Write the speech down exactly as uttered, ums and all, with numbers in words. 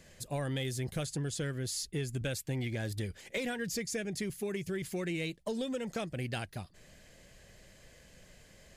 are amazing. Customer service is the best thing you guys do. eight hundred, six seven two, four three four eight, aluminum company dot com.